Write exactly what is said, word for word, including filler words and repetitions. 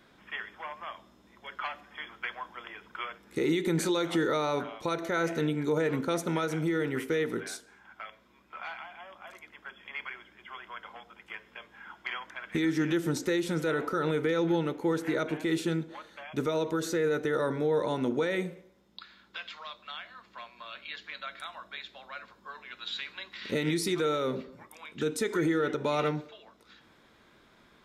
series. Well, no. What caused the series was they weren't really as good. Okay, you can select your uh, podcast, and you can go ahead and customize them here in your favorites. Um, I, I, I didn't get the impression anybody was is really going to hold it against them. We don't kind of. Here's your different stations that are currently available, and of course, the application developers say that there are more on the way. That's Rob Nyer from uh, E S P N dot com, our baseball writer from earlier this evening. And you see the the ticker here at the bottom.